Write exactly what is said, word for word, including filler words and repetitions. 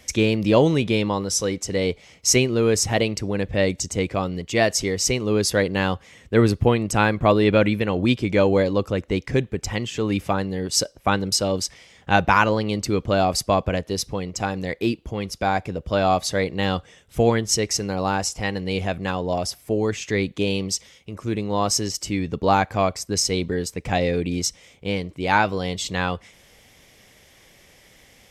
game, the only game on the slate today. Saint Louis heading to Winnipeg to take on the Jets here. Saint Louis right now, there was a point in time, probably about even a week ago, where it looked like they could potentially find their find themselves uh, battling into a playoff spot, but at this point in time, they're eight points back of the playoffs right now, four and six in their last ten, and they have now lost four straight games, including losses to the Blackhawks, the Sabres, the Coyotes, and the Avalanche now.